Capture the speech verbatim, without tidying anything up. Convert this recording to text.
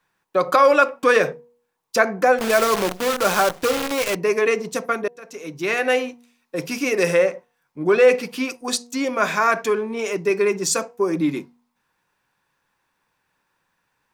to kawlak toya caggal nyalowma gulɗo ha tonni e degereji capanɗe tati e jeenayi e kikiɗe he, nguleki ki ustima ha tolni e degereji sappo e ɗiɗi.